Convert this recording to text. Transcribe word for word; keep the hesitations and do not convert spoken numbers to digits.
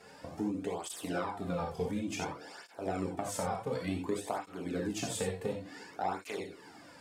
appunto stilato dalla provincia l'anno passato, e in quest'anno duemiladiciassette ha anche